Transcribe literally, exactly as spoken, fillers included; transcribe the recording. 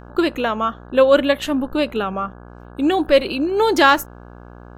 book வைக்கலாமா, இல்லை ஒரு லட்சம் புக்கு வைக்கலாமா, இன்னும் பெரு இன்னும் ஜாஸ்தி